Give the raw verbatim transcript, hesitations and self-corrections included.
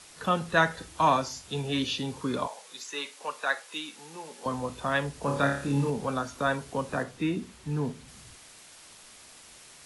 contact us in Haitian Creole. You say contactez-nous one more time, contactez-nous one last time, contactez-nous.